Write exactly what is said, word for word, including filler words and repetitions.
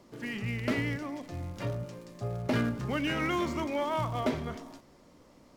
Feel when you lose the one